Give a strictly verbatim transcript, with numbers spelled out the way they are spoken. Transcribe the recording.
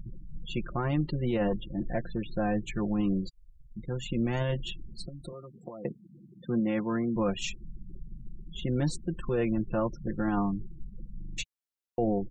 She climbed to the edge and exercised her wings until she managed some sort of flight to a neighboring bush. She missed the twig and fell to the ground. She was cold.